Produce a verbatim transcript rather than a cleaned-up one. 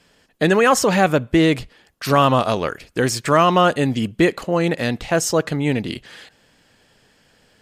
And then we also have a big drama alert. There's drama in the Bitcoin and Tesla community.